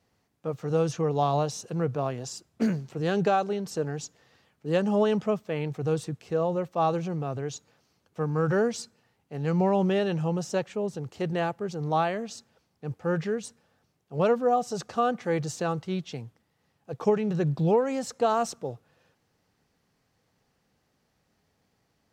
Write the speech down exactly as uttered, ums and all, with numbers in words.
But for those who are lawless and rebellious, for the ungodly and sinners, for the unholy and profane, for those who kill their fathers or mothers, for murderers and immoral men and homosexuals and kidnappers and liars and perjurers, and whatever else is contrary to sound teaching, according to the glorious gospel